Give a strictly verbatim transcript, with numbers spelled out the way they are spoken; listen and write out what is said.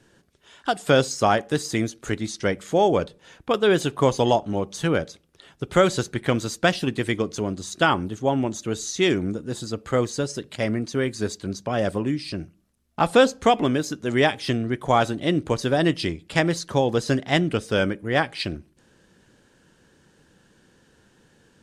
At first sight, this seems pretty straightforward, but there is of course a lot more to it. The process becomes especially difficult to understand if one wants to assume that this is a process that came into existence by evolution. Our first problem is that the reaction requires an input of energy. Chemists call this an endothermic reaction.